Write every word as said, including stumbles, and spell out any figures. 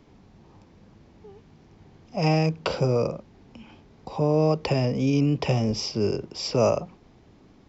Acre Cotton Intense 色